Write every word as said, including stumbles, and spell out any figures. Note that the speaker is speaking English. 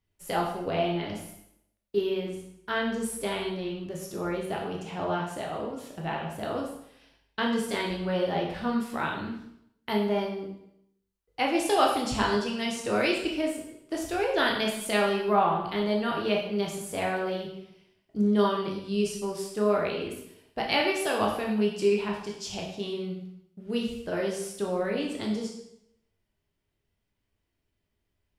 self-awareness is understanding the stories that we tell ourselves about ourselves, understanding where they come from, and then every so often challenging those stories, because the stories aren't necessarily wrong and they're not yet necessarily non-useful stories. But every so often we do have to check in with those stories and just